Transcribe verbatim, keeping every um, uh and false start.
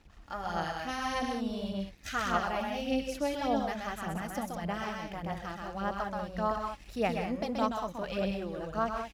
ถ้ามีข่าวอะไรให้ช่วยลงนะคะสามารถส่งมาได้เหมือนกันนะคะเพราะว่าตอนนี้ก็เขียนเป็นบล็อกของตัวเองอยู่แล้วก็